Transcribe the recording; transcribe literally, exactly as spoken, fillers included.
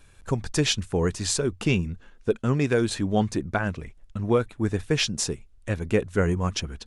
Competition for it is so keen that only those who want it badly and work with efficiency ever get very much of it.